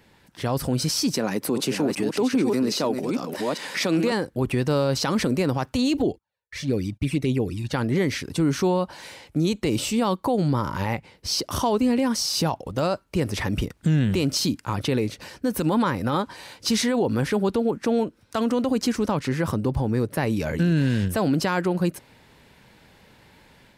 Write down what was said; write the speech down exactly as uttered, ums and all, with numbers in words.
只要从一些细节来做，其实我觉得都是有一定的效果的。省电，我觉得想省电的话，第一步是有一必须得有一个这样的认识的，就是说你得需要购买耗电量小的电子产品，嗯，电器啊这类。那怎么买呢？其实我们生活中中当中都会接触到，只是很多朋友没有在意而已。嗯，在我们家中可以。